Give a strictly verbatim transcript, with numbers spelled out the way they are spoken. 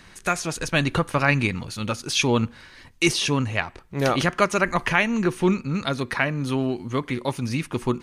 das, was erstmal in die Köpfe reingehen muss. Und das ist schon, ist schon herb. Ja. Ich habe Gott sei Dank noch keinen gefunden, also keinen so wirklich offensiv gefunden,